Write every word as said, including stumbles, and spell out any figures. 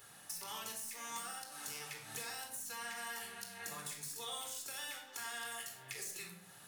Слонится не влюбляться, очень сложно, если